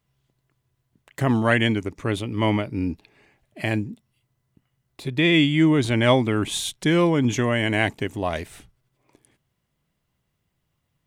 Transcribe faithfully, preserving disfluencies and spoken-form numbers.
come right into the present moment. And and today, you as an elder still enjoy an active life.